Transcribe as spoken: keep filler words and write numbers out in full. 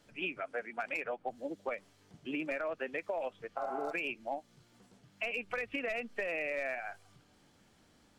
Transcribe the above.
viva per rimanere o comunque limerò delle cose, parleremo, e il presidente